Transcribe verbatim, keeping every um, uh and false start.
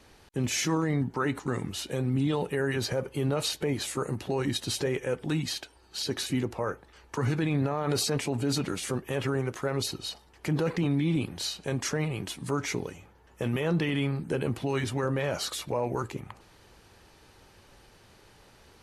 ensuring break rooms and meal areas have enough space for employees to stay at least six feet apart, prohibiting non-essential visitors from entering the premises, conducting meetings and trainings virtually, and mandating that employees wear masks while working.